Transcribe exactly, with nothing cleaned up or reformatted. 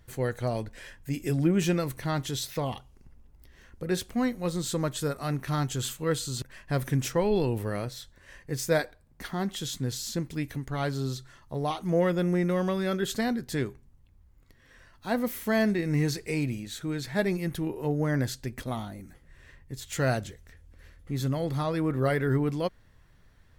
before called The Illusion of Conscious Thought. But his point wasn't so much that unconscious forces have control over us, it's that consciousness simply comprises a lot more than we normally understand it to. I have a friend in his eighties who is heading into awareness decline. It's tragic. He's an old Hollywood writer who would love